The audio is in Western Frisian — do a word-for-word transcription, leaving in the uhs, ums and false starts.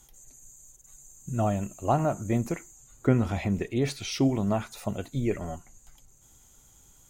Nei in lange winter kundige him de earste sûle nacht fan it jier oan.